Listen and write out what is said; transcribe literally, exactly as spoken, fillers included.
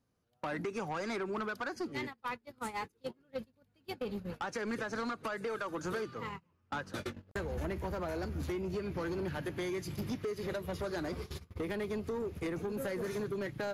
Per day কি হয় না এরকম কোনো ব্যাপার আছে কি? না না পার ডে হয়, আজকে এগুলো রেডি করতে গিয়ে দেরি হয়েছে। আচ্ছা এমনি তাছাড়া তোমরা পার ডে ওটা করছো তাই তো? আচ্ছা দেখো অনেক কথা বাগালাম, পেন গিয়ে আমি পরে কিন্তু আমি হাতে পেয়ে গেছি, কি কি পেয়েছি সেটা ফার্স্ট জানাই। এখানে কিন্তু এরকম সাইজের কিন্তু তুমি একটা